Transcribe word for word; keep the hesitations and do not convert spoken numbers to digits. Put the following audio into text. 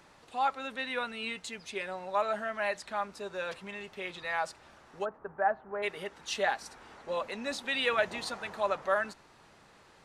popular video on the YouTube channel, and a lot of the Hermit Heads come to the community page and ask, what's the best way to hit the chest? Well, in this video I do something called a burn